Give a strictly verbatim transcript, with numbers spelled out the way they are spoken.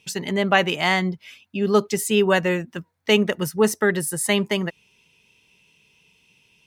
And then by the end, you look to see whether the thing that was whispered is the same thing that